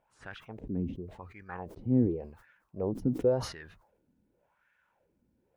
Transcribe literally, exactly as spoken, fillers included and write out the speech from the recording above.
Such information for humanitarian, non-subversive